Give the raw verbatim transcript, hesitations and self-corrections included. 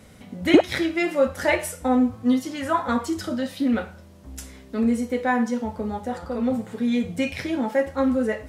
Décrivez votre ex en utilisant un titre de film. Donc n'hésitez pas à me dire en commentaire comment vous pourriez décrire en fait un de vos ex.